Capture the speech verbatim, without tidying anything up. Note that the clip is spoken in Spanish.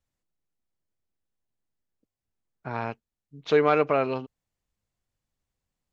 Ah, soy malo para los